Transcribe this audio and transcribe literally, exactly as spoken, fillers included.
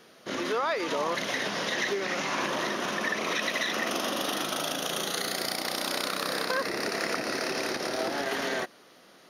He's alright, you know. He's doing it.